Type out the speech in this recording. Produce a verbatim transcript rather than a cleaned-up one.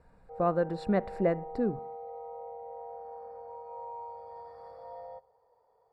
Father De Smet fled too.